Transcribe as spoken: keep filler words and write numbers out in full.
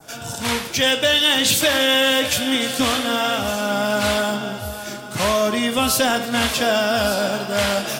خوب که بهش فکر میکنم کاری واسد نکردم